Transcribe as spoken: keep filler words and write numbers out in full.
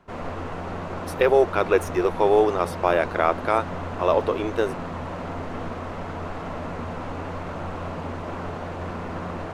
S Evou Kadlec-Dilochovou nás spája krátka, ale o to intenzívnejšia